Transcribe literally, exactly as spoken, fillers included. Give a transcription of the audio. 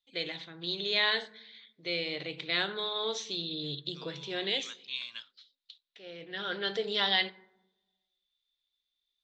de las familias, de reclamos y, y cuestiones que no, no tenía ganas.